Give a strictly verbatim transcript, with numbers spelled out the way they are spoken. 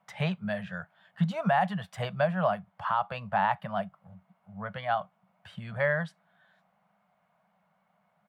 tape measure. Could you imagine a tape measure like popping back and like ripping out pube hairs?